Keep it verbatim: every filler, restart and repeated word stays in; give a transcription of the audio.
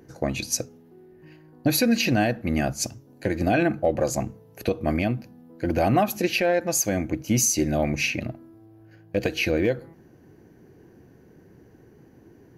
закончится. Но все начинает меняться кардинальным образом в тот момент, когда она встречает на своем пути сильного мужчину. Этот человек